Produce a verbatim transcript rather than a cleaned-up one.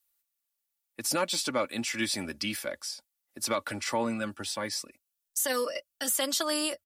It's not just about introducing the defects. It's about controlling them precisely. So, essentially,